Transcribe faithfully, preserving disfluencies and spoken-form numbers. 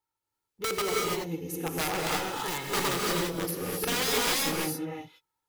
Vi vet hur vi ska vara. Vi vet hur vi ska vara.